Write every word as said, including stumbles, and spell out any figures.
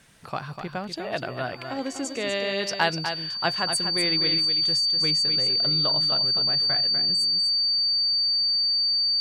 quite happy, quite about, happy about it. And I'm like, oh, this is oh, good. This is good. And, and I've had I've some had really, really, really, just, just recently, recently, a lot of fun with all my friends. friends.